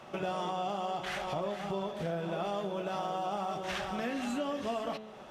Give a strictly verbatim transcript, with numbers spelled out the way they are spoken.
حبك لولا من الزغر